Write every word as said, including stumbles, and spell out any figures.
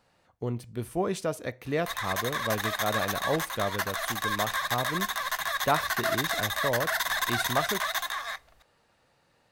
Und bevor ich das erklärt habe, weil wir gerade eine Aufgabe dazu gemacht haben, dachte ich, I thought, ich mache